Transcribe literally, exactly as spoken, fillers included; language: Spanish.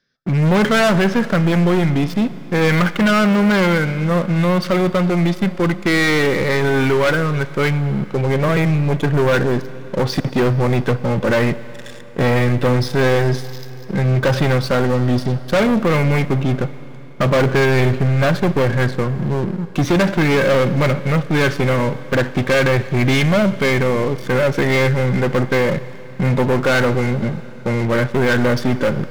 Muy raras veces también voy en bici. Eh, más que nada no me no, no salgo tanto en bici porque el lugar en donde estoy como que no hay muchos lugares o sitios bonitos como para ir. Eh, entonces eh, casi no salgo en bici. Salgo pero muy poquito. Aparte del gimnasio, pues eso. Quisiera estudiar, bueno, no estudiar sino practicar esgrima, pero se me hace que es un deporte un poco caro como, como para estudiarlo así tan